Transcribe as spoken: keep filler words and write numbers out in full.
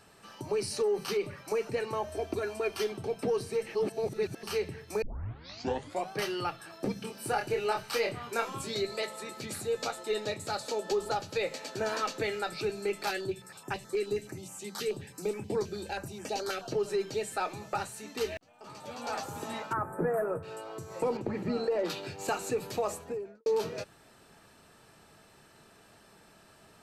Moi sauvé, moi tellement comprendre, moi vais me composer, au fond préciser, moi m'appelle là pour tout ça qu'elle a fait. N'a dit merci tu sais parce que nèg ça sont beaux affaires. N'a peine n'a jeune mécanique avec électricité, même pour le artisanat poser gain ça m'pas cité. Appel, comme privilège, ça c'est force de l'eau.